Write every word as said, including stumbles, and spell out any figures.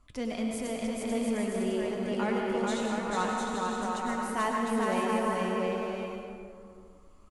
An instant lingeringly, and the art of brought, brought, turned sadly away.